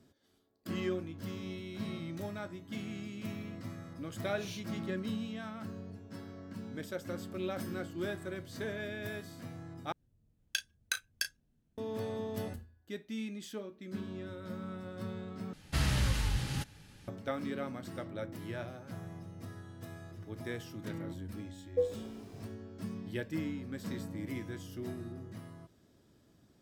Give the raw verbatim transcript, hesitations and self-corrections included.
Ιωνική, μοναδική, νοσταλγική και μία, μέσα στα σπλάχνα σου έθρεψες και την ισοτιμία. Απ' τα όνειρά μας τα πλατιά ποτέ σου δεν θα σβήσεις, γιατί μες στις θηρίδες σου